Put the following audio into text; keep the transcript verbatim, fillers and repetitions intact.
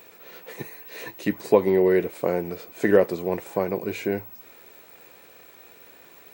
Keep plugging away to find this, figure out this one final issue.